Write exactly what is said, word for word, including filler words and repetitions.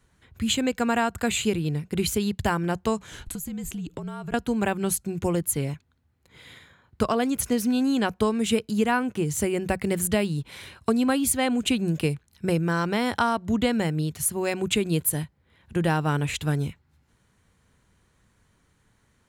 Píše mi kamarádka Shirin, když se jí ptám na to, co si myslí o návratu mravnostní policie. To ale nic nezmění na tom, že Íránky se jen tak nevzdají. Oni mají své mučedníky. My máme a budeme mít svoje mučednice, dodává naštvaně.